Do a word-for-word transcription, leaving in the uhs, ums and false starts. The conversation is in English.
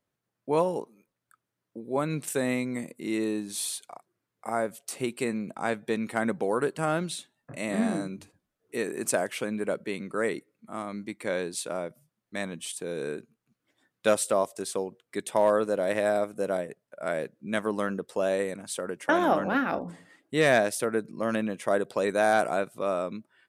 Well, one thing is I've taken I've been kind of bored at times, Mm. and it, it's actually ended up being great um, because I've managed to dust off this old guitar that I have that I I never learned to play, and I started trying to Oh, learn it. wow. Yeah, I started learning to try to play that. I've um,